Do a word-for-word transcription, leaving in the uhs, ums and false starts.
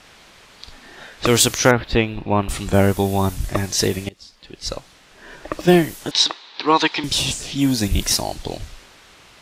So we're subtracting one from variable one and saving it to itself. Very, it's a rather confusing example.